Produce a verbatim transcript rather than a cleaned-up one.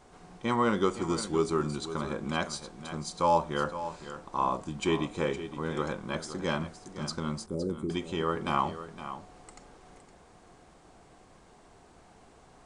And we're going to go through this wizard and just kind of hit next to install here uh, the J D K. We're going to go ahead and next again. And it's going to install the J D K right now.